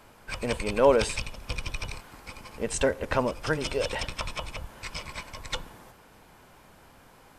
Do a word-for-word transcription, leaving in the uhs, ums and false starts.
And if you notice, it's starting to come up pretty good.